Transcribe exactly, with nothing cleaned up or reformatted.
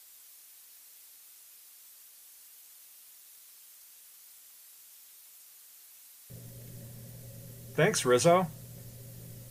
Thanks, Rizzo.